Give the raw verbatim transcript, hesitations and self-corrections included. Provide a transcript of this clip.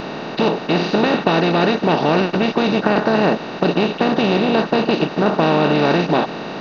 तो इसमें पारिवारिक माहौल भी कोई दिखाता है और एक टाइम तो ये भी लगता है कि इतना पारिवारिक माहौल